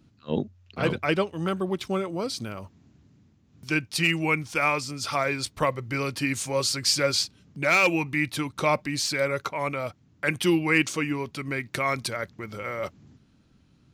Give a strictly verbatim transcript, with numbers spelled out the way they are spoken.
Oh, no. I, I don't remember which one it was now. The T one thousand's highest probability for success now will be to copy Sarah Connor and to wait for you to make contact with her.